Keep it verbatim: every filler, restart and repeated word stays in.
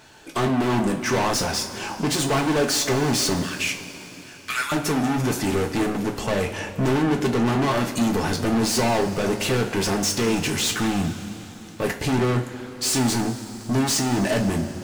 unknown that draws us, which is why we like stories so much. But I like to leave the theater at the end of the play, knowing that the dilemma of evil has been resolved by the characters on stage or screen, like Peter, Susan, Lucy, and Edmund.